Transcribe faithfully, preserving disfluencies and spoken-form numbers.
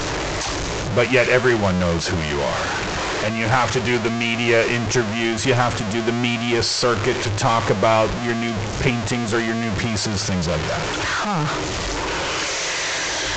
but yet everyone knows who you are. And you have to do the media interviews, you have to do the media circuit to talk about your new paintings or your new pieces, things like that. Huh.